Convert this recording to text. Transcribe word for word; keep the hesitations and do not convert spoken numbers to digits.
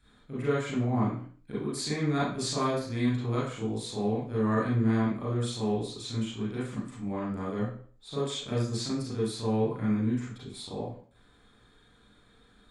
Objection one. It would seem that besides the intellectual soul, there are in man other souls essentially different from one another, such as the sensitive soul and the nutritive soul.